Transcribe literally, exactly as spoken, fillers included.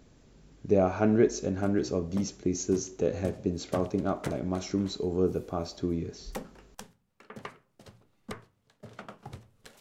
There are hundreds and hundreds of these places that have been sprouting up like mushrooms over the past two years.